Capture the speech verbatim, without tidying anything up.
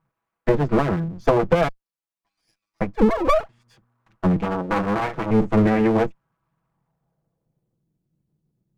They just learn. So with that, like to my left, I'm going to get a right when you're familiar with